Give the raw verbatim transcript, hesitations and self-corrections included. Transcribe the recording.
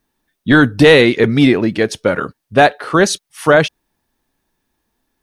your day immediately gets better. That crisp, fresh